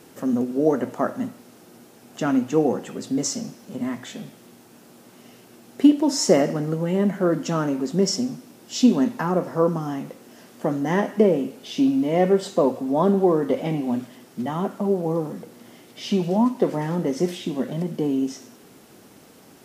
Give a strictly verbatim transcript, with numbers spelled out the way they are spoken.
from the War Department. Johnny George was missing in action. People said when Luann heard Johnny was missing, she went out of her mind. From that day, she never spoke one word to anyone, not a word. She walked around as if she were in a daze.